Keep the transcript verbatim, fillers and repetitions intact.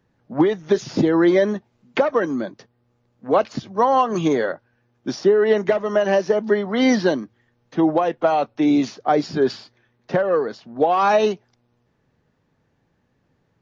with the Syrian government. What's wrong here? The Syrian government has every reason to wipe out these ISIS terrorists. Why